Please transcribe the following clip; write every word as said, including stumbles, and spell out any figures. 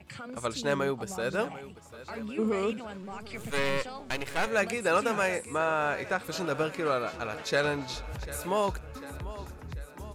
אבל שניהם היו בסדר. ואני חייב להגיד, אני לא יודע מה איתך, לפני שנדבר כאילו על הצ'אלנג' סמוק,